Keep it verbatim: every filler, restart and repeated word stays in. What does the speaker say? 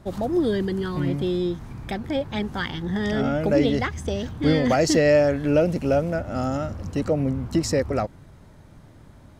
Một bốn người mình ngồi ừ. thì cảm thấy an toàn hơn, à, cũng đi đắt xe. Nguyên một bãi xe lớn thiệt lớn đó, à, chỉ có một chiếc xe của Lộc.